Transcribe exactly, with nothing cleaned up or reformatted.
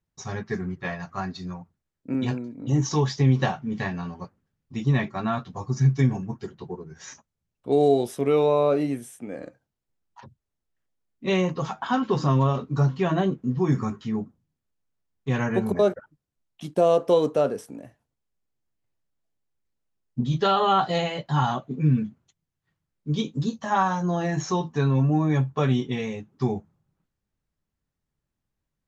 されてるみたいな感じの、うんや、うんうん。演奏してみたみたいなのができないかなと漠然と今思ってるところです。おお、それはいいですね。えっと、は、ハルトさんは楽器は何、どういう楽器をやられるん僕はですか？ギターと歌ですね。ギターは、えーあ、うん。ギ、ギターの演奏っていうのも、やっぱり、えっと、